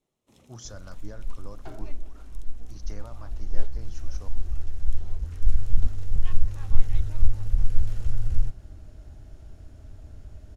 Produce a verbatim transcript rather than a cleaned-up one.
Usa labial color púrpura y lleva maquillaje en sus ojos.